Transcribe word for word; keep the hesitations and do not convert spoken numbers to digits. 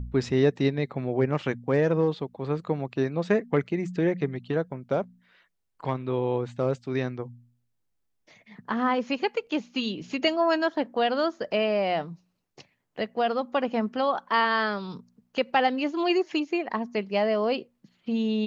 pues si ella tiene como buenos recuerdos o cosas como que, no sé, cualquier historia que me quiera contar cuando estaba estudiando. Ay, fíjate que sí, sí tengo buenos recuerdos. eh, recuerdo, por ejemplo, am, que para mí es muy difícil hasta el día de hoy. Si